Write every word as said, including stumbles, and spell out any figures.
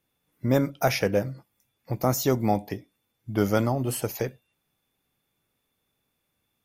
Même H L M ont ainsi augmenté, devenant de ce fait